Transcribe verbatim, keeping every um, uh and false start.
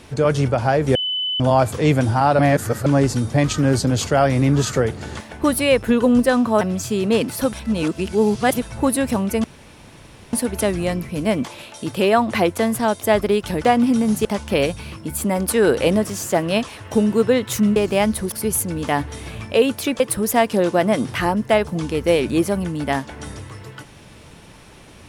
Dodgy behaviour, life even harder for families and pensioners and Australian industry. 호주의 불공정 감시 및 소비 호주 경쟁 소비자위원회는 이 대형 발전 사업자들이 결단했는지 탓해 이 지난주 에너지 시장의 공급을 중대에 대한 조사했습니다. 에이트립의 조사 결과는 다음 달 공개될 예정입니다.